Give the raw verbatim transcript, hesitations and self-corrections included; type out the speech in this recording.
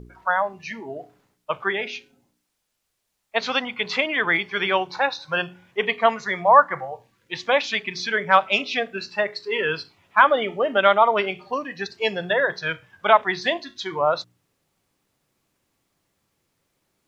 the crown jewel of creation. And so then you continue to read through the Old Testament, and it becomes remarkable, especially considering how ancient this text is, how many women are not only included just in the narrative, but are presented to us